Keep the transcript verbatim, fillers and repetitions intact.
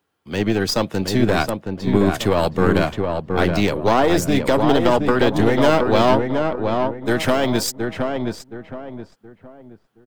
Maybe there's something to that something to move, that. To Alberta move to Alberta idea. Why is the government of Alberta doing that? Well, well, they're trying to they're trying to they're trying to they're trying to